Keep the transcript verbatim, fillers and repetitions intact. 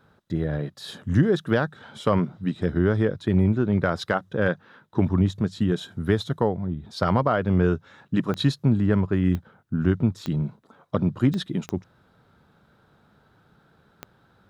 Det er et lyrisk værk, som vi kan høre her til en indledning, der er skabt af komponist Mathias Vestergaard i samarbejde med librettisten Lia-Marie Løbentin og den britiske instruktør